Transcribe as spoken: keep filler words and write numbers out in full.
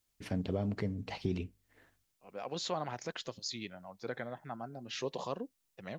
فانت بقى ممكن تحكي لي. طب بص، انا ما حكيتلكش تفاصيل. انا قلت لك ان احنا عملنا مشروع تخرج، تمام.